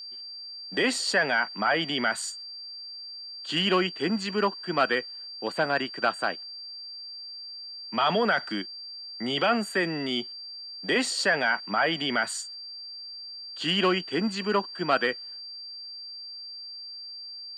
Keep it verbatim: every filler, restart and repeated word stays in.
列車が参ります。黄色い点字ブロックまでお下がりください。まもなくにばん線に列車が参ります。黄色い点字ブロックまで